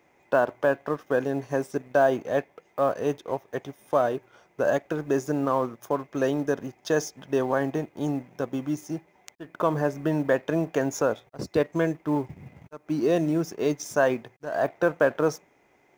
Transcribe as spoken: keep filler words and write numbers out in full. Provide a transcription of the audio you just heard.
Star Patrick Palin has died at the age of eighty-five. The actor is best known for playing the Richard Devine in the B B C sitcom has been battling cancer. A statement to the P A News Edge side. The actor Patrick